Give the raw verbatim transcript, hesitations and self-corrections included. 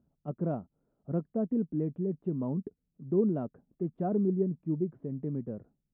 अकरा. रक्तातील प्लेटलेटचे माउंट दोन लाख ते चार मिलियन क्युबिक सेंटीमीटर.